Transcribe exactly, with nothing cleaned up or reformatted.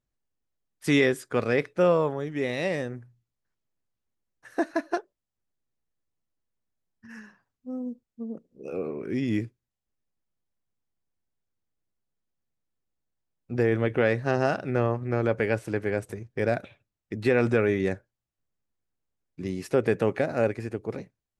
Sí, es correcto, muy bien. Uy, Devil May Cry, ajá, no, no la pegaste, le pegaste. Era Gerald de Rivia. Listo, te toca, a ver qué se te ocurre.